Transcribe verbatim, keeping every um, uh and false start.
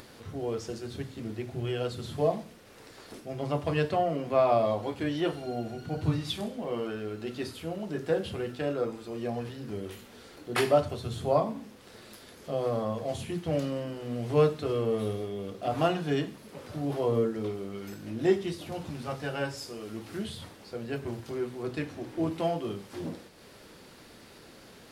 pour celles et ceux qui le découvriraient ce soir. Bon, dans un premier temps, on va recueillir vos, vos propositions, euh, des questions, des thèmes sur lesquels vous auriez envie de, de débattre ce soir. Euh, ensuite, on vote euh, à main levée pour euh, le, les questions qui nous intéressent le plus. Ça veut dire que vous pouvez voter pour autant de,